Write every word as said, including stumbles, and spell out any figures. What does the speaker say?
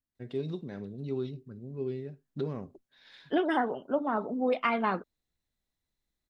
Theo kiểu lúc nào mình cũng vui, mình cũng vui á, đúng không? Lúc nào cũng lúc nào cũng vui, ai vào